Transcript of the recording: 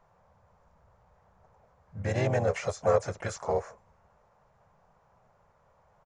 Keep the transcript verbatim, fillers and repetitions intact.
беременна в шестнадцать песков